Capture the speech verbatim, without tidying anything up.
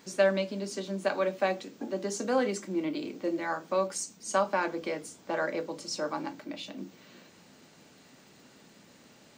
that are making decisions that would affect the disabilities community, then there are folks, self-advocates, that are able to serve on that commission.